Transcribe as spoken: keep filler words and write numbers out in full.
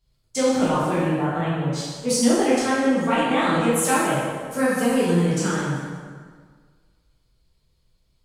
Don't put off learning that language. There's no better time than right now to get started. For a very limited time,